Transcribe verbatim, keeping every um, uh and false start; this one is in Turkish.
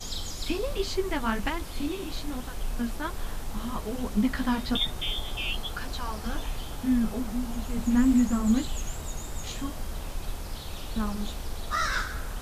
Senin işin de var. Ben senin işine odaklanırsam, aa o ne kadar çalışıyor, kaç aldı, hmm, o yüz yüz almış, şu almış.